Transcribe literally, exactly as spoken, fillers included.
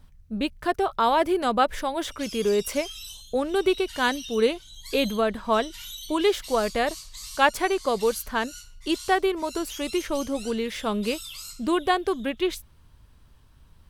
বিখ্যাত আওয়াধি নবাব সংস্কৃতি রয়েছে, অন্যদিকে কানপুরে এডওয়ার্ড হল, পুলিশ কোয়ার্টার, কাছারি কবরস্থান ইত্যাদির মতো স্মৃতিসৌধগুলির সঙ্গে দুর্দান্ত ব্রিটিশ